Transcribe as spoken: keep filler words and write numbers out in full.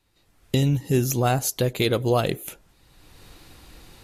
In his last decade of life.